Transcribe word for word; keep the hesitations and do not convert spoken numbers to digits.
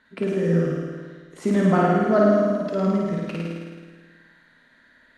que alrededor. Sin embargo, igual no, no te voy a mentir que